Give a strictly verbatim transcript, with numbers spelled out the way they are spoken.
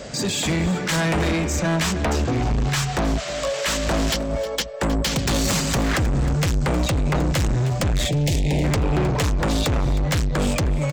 思绪还没暂停，那是你如果想